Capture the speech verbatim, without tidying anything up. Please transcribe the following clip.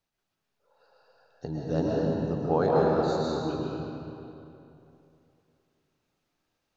And then the boy asked,